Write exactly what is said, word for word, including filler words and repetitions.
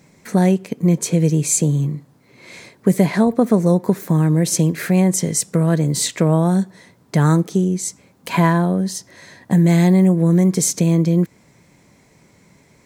like nativity scene. With the help of a local farmer, Saint Francis brought in straw, donkeys, cows, a man and a woman to stand in.